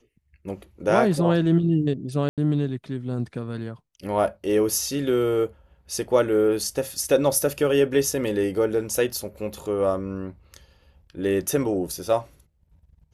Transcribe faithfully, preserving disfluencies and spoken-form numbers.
Donc, Ouais, ils ont d'accord. éliminé, ils ont éliminé les Cleveland Cavaliers. Ouais, et aussi le... C'est quoi le... Steph... Steph- Non, Steph Curry est blessé, mais les Golden State sont contre euh, les Timberwolves, c'est ça?